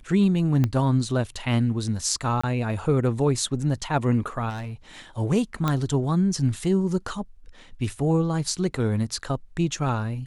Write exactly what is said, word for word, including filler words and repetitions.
Dreaming when dawn's left hand was in the sky, I heard a voice within the tavern cry, "Awake, my little ones, and fill the cup, before life's liquor in its cup be dry."